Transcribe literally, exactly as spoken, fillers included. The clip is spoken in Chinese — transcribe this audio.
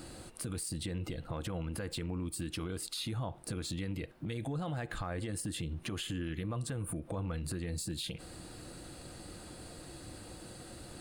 这个时间点，就我们在节目录制九月二十七号这个时间点，美国他们还卡一件事情，就是联邦政府关门这件事情。